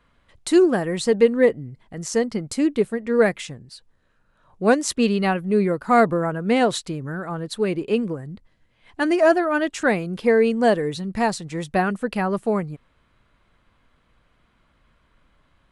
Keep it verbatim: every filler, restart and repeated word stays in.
Two letters had been written and sent in two different directions, one speeding out of New York Harbor on a mail steamer on its way to England, and the other on a train carrying letters and passengers bound for California.